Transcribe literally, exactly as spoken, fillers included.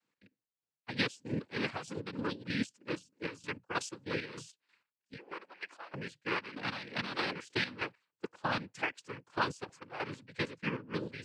The context and process of that is because if you're